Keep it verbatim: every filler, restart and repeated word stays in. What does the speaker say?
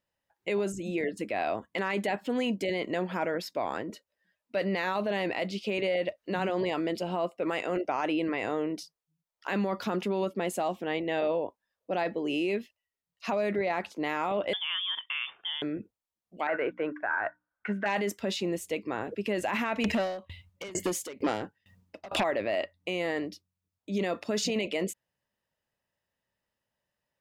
It was years ago, and I definitely didn't know how to respond. But now that I'm educated, not only on mental health, but my own body and my own, I'm more comfortable with myself and I know what I believe. How I would react now is um, why they think that. Because that is pushing the stigma. Because a happy pill is the stigma, a part of it. And, you know, pushing against